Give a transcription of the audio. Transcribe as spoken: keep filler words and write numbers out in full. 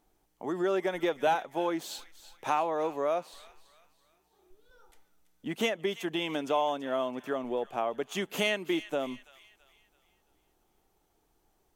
Are we really going to give that voice power over us? You can't beat your demons all on your own with your own willpower, but you can beat them